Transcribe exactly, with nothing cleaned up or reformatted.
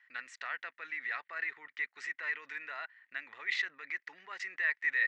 ನನ್ನ ಸ್ಟಾರ್ಟಪ್ ಅಲ್ಲಿ ವ್ಯಾಪಾರಿ ಹೂಡಿಕೆ ಕುಸಿತಾ ಇರೋದ್ರಿಂದ ನಂಗೆ ಭವಿಷ್ಯದ ಬಗ್ಗೆ ತುಂಬಾ ಚಿಂತೆ ಆಗ್ತಿದೆ.